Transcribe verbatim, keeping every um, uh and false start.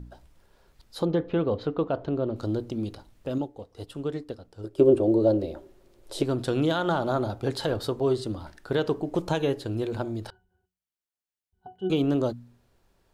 손댈 필요가 없을 것 같은 거는 건너뜁니다. 빼먹고 대충 그릴 때가 더 기분 좋은 것 같네요. 지금 정리 하나 안 하나 별 차이 없어 보이지만 그래도 꿋꿋하게 정리를 합니다. 앞쪽에 있는 건